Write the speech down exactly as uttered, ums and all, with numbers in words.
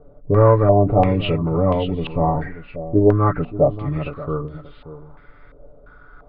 Well, Valentine, said Morel with a sigh, we will not discuss the matter further.